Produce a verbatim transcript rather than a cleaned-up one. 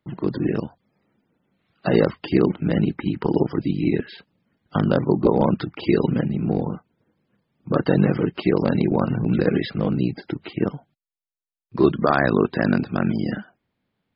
goodwill. I have killed many people over the years, and I will go on to kill many more. But I never kill anyone whom there is no need to kill. Goodbye, Lieutenant Mamiya.